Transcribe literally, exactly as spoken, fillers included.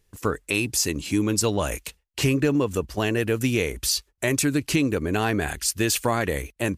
For apes and humans alike. Kingdom of the Planet of the Apes. Enter the kingdom in IMAX this Friday and